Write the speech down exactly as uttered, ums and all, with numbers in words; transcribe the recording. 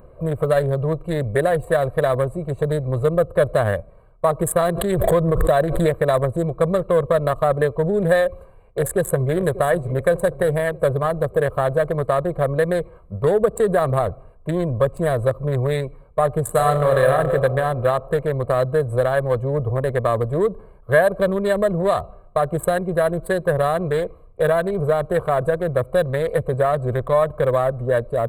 अपनी फ़ज़ाई हदूद की बिला इश्तियाल खिलाफवर्जी की शदीद मज़म्मत करता है। पाकिस्तान की खुद मुख्तारी की यह खिलाफवर्जी मुकम्मल तौर पर नाकाबिल कबूल है, इसके संगीन नताइज निकल सकते हैं। तर्जुमान दफ्तर खारजा के मुताबिक हमले में दो बच्चे जाँ भाग, तीन बच्चियाँ जख्मी हुई। पाकिस्तान और ईरान के दरमियान राब्ते के मुतअद्दिद ज़राए मौजूद होने के बावजूद गैर कानूनी अमल हुआ। पाकिस्तान की जानिब से तेहरान में ईरानी वज़ारत खारजा के दफ्तर में एहतजाज रिकॉर्ड करवा दिया जा